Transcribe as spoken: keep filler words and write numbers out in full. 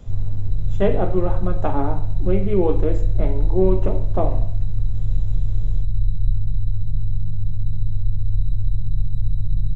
Syed Abdul Rahman Taha, Wiebe Wolters and Goh Chok Tong.